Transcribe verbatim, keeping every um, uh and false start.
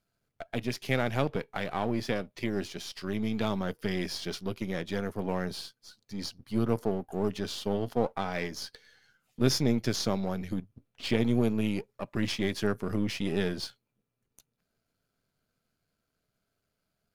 I just cannot help it. I always have tears just streaming down my face, just looking at Jennifer Lawrence, these beautiful, gorgeous, soulful eyes, listening to someone who genuinely appreciates her for who she is.